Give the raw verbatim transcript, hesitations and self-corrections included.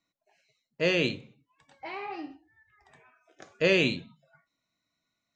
Hey, ¡Ey! hey.